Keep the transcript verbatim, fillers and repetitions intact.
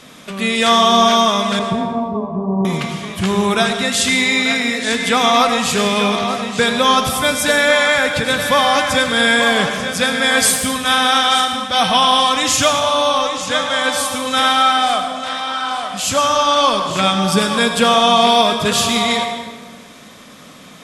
قیام تورگ شیعه جاری شد به لطف ذکر فاطمه، زمستونم بهاری شد، زمستونم شد رمز نجات شیعه.